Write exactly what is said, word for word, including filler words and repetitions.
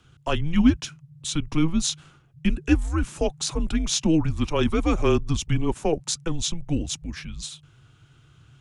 "I knew it," said Clovis. "In every fox-hunting story that I've ever heard there's been a fox and some gorse bushes."